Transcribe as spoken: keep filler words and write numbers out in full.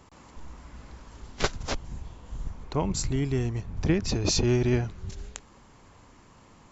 дом с лилиями третья серия